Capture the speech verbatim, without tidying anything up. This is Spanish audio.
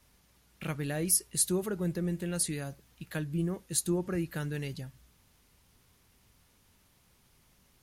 Rabelais estuvo frecuentemente en la ciudad, y Calvino estuvo predicando en ella.